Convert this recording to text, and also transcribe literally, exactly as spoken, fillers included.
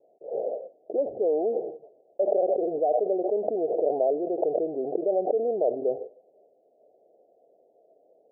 Lo show è caratterizzato dalle continue schermaglie dei contendenti davanti all'immobile.